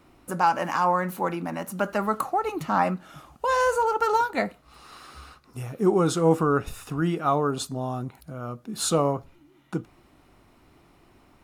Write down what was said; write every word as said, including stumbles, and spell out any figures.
It's about an hour and forty minutes, but the recording time was a little bit longer. Yeah, it was over three hours long. Uh, so the